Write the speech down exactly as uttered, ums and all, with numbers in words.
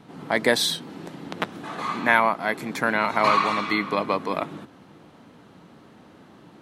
I guess now I can turn out how I want to be, blah, blah, blah.